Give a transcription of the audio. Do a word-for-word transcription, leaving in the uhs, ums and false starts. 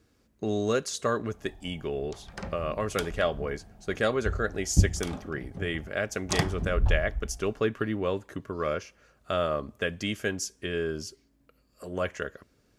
Let's start with the Eagles. Uh, or, I'm sorry, the Cowboys. So the Cowboys are currently six and three. They've had some games without Dak, but still played pretty well with Cooper Rush. Um, that defense is electric.